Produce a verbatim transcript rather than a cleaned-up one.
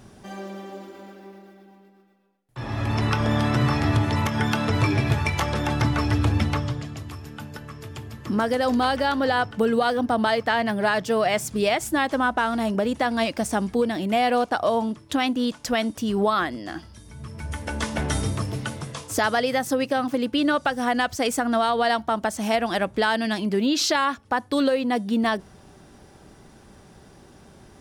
Magandang umaga mula Bulwagang Pambalitaan ng Radyo S B S. Narito mga pangunahing balita ngayong kasampu ng Enero taong twenty twenty-one. Sa balita sa wikang Filipino, paghahanap sa isang nawawalang pampasaherong eroplano ng Indonesia, patuloy na ginag